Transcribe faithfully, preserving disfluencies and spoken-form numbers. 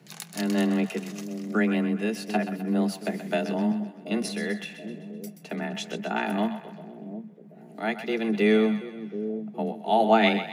And then we could bring in this type of mil-spec bezel insert to match the dial. Or I could even do oh, all white